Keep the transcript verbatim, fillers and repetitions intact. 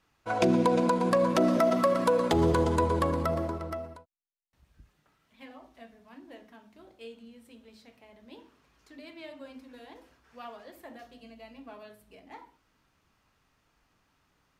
Hello everyone, welcome to A D S English Academy. Today we are going to learn vowels. Ada අපි ඉගෙන ගන්නේ vowels ගැන.